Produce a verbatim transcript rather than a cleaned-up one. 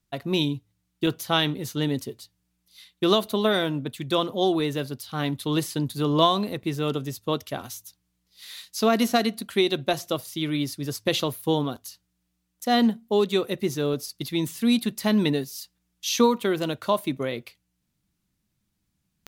like me, your time is limited. You love to learn, but you don't always have the time to listen to the long episode of this podcast. So I decided to create a best-of series with a special format. ten audio episodes between three to ten minutes, shorter than a coffee break.